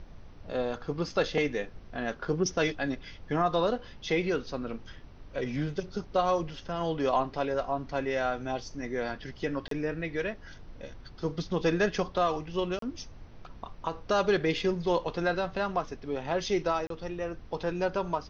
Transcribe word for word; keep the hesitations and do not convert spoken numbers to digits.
e, Kıbrıs'ta şeydi. Yani Kıbrıs'ta hani Yunan adaları şey diyordu sanırım. e, yüzde kırk daha ucuz falan oluyor Antalya'da Antalya, Mersin'e göre. Yani Türkiye'nin otellerine göre e, Kıbrıs'ın otelleri çok daha ucuz oluyormuş. Hatta böyle beş yıldızlı otellerden falan bahsetti. Böyle her şey dahil oteller otellerden bahsetti.